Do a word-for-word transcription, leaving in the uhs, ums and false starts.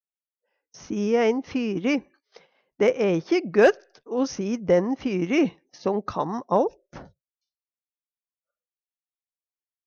sier en fyri. Det er ikke godt å si den fyri som kan alt.